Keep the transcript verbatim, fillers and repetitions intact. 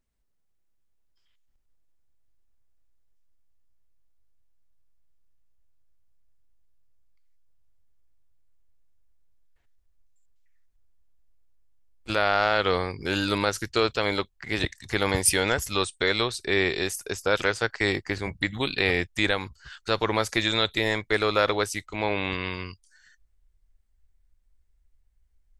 Claro, el- lo más que todo también lo que, que lo mencionas, los pelos, eh, es- esta raza que, que es un pitbull, eh, tiran, o sea, por más que ellos no tienen pelo largo así como un,